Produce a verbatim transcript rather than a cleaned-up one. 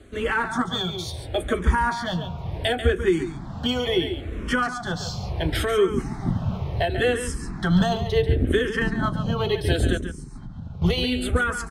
The attributes of compassion, empathy, beauty, justice, and truth. And this demented vision of human existence leads rescue